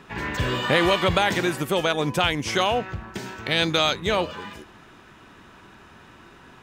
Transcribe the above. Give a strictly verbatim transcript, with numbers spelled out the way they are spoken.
Hey, welcome back. It is the Phil Valentine Show. And, uh, you know,